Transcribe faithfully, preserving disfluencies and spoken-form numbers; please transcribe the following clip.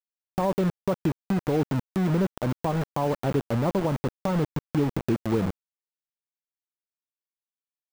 Carlton struck his two goals in three minutes and Fang Hao added another one for China to seal the big win.